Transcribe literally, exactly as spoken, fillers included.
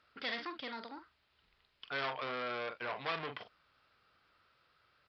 Intéressant, quel endroit? Alors, euh, alors moi, mon